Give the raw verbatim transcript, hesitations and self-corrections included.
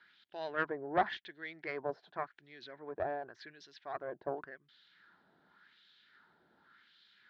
Paul Irving rushed to Green Gables to talk the news over with Anne as soon as his father had told him.